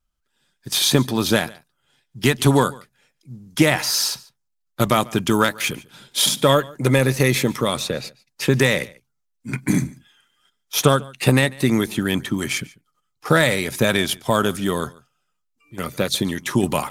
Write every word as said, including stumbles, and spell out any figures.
It's as simple as that. Get to work. Guess about the direction. Start the meditation process today. Start connecting with your intuition. Pray if that is part of your, you know, if that's in your toolbox.